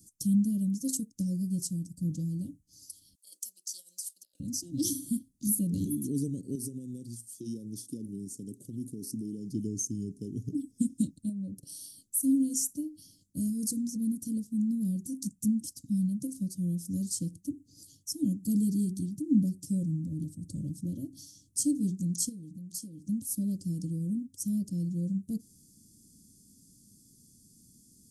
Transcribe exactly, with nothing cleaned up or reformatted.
kendi aramızda çok dalga geçerdik hocayla. E, tabii ki yanlış bir davranış ama lisedeyiz. O zaman o zamanlar hiçbir şey yanlış gelmiyor insana. Komik olsun, eğlenceli olsun yeter. Evet. Sonra işte e, hocamız bana telefonunu verdi. Gittim kütüphanede fotoğrafları çektim. Sonra galeriye girdim, bakıyorum böyle fotoğraflara. Çevirdim, çevirdim, çevirdim. Sola kaydırıyorum, sağa kaydırıyorum. Bak